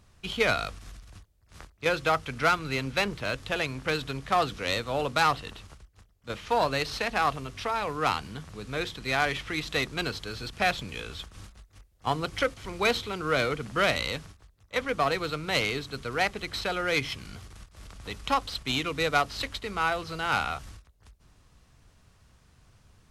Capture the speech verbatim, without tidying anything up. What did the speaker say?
Here. Here's Doctor Drum, the inventor, telling President Cosgrave all about it, before they set out on a trial run with most of the Irish Free State ministers as passengers. On the trip from Westland Row to Bray, everybody was amazed at the rapid acceleration. The top speed will be about sixty miles an hour.